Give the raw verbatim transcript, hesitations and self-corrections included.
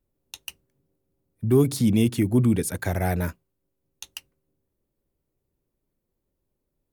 Doki ne ke gudu da tsakar rana.